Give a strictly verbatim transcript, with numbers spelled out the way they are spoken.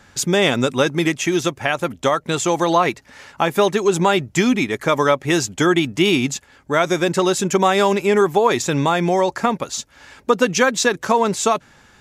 This man that led me to choose a path of darkness over light. I felt it was my duty to cover up his dirty deeds rather than to listen to my own inner voice and my moral compass. But the judge said Cohen sought...